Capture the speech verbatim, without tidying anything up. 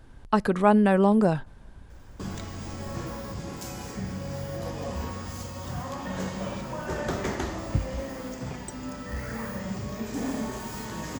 I could run no longer.